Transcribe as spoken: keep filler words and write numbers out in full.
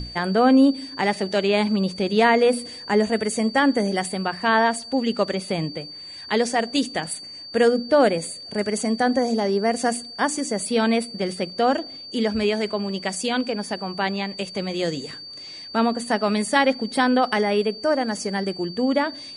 Andoni, a las autoridades ministeriales, a los representantes de las embajadas, público presente, a los artistas, productores, representantes de las diversas asociaciones del sector y los medios de comunicación que nos acompañan este mediodía. Vamos a comenzar escuchando a la Directora Nacional de Cultura